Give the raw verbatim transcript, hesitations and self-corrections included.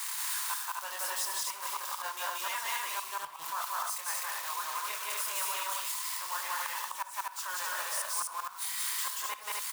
But if there's such thing that you don't know, you don't want us to say, we're going to get family, and we're going to turn it into this.